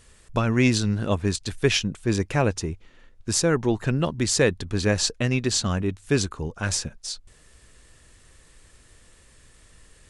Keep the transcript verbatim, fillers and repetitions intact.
By reason of his deficient physicality, the cerebral cannot be said to possess any decided physical assets.